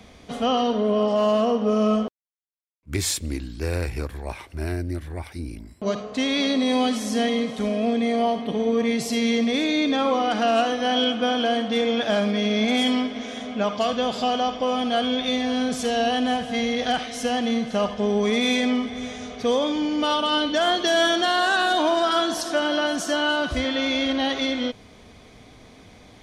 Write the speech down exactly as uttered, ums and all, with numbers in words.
بسم الله الرحمن الرحيم والتين والزيتون وطور سينين وهذا البلد الأمين لقد خلقنا الإنسان في أحسن تقويم ثم رددناه أسفل سافلين إلا